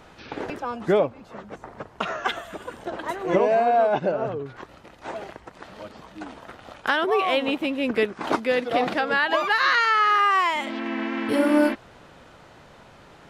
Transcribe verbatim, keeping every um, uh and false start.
Go. I don't know. Yeah. I don't think anything can good good can come out of that.